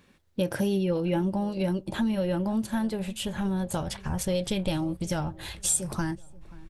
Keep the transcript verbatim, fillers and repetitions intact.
也可以有员工员，他们有员工餐，就是吃他们的早茶，所以这点我比较喜欢。